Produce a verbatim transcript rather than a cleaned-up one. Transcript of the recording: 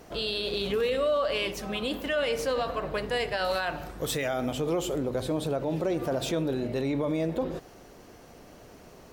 Y, y luego el suministro, eso va por cuenta de cada hogar. O sea, nosotros lo que hacemos es la compra e instalación del, del equipamiento.